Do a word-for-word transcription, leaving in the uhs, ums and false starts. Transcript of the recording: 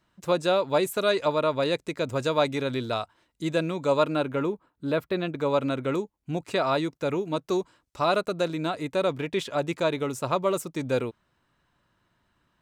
ಧ್ವಜ ವೈಸರಾಯ್ ಅವರ ವೈಯಕ್ತಿಕ ಧ್ವಜವಾಗಿರಲಿಲ್ಲ, ಇದನ್ನು ಗವರ್ನರ್ಗಳು, ಲೆಫ್ಟಿನೆಂಟ್ ಗವರ್ನರ್ಗಳು, ಮುಖ್ಯ ಆಯುಕ್ತರು ಮತ್ತು ಭಾರತದಲ್ಲಿನ ಇತರ ಬ್ರಿಟಿಷ್ ಅಧಿಕಾರಿಗಳು ಸಹ ಬಳಸುತ್ತಿದ್ದರು.